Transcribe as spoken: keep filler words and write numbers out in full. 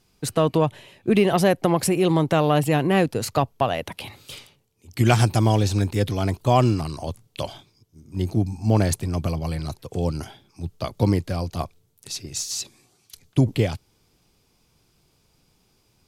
valmistautua ydinaseettomaksi ilman tällaisia näytöskappaleitakin. Kyllähän tämä oli semmoinen tietynlainen kannanotto, niin kuin monesti Nobel-valinnat on, mutta komitealta siis tukea